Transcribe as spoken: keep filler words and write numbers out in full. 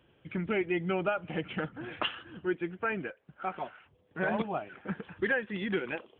You completely ignored that picture, which explained it. Fuck off. Go away. We don't see you doing it.